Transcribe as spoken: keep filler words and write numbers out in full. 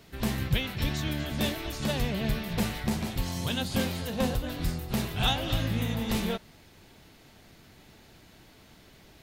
Paint pictures in the sand. When I search the heavens, I look in your